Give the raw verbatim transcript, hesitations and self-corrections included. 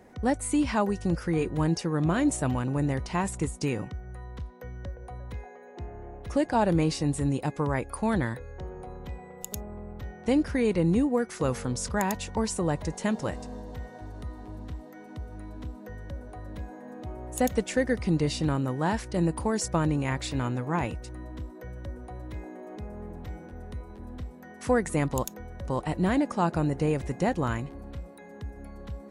Let's see how we can create one to remind someone when their task is due. Click Automations in the upper right corner, then create a new workflow from scratch or select a template. Set the trigger condition on the left and the corresponding action on the right. For example, at nine o'clock on the day of the deadline,